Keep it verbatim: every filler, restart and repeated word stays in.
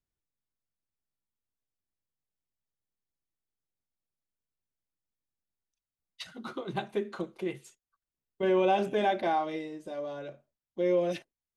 Chocolate con queso. Me volaste la cabeza, mano. Me volaste.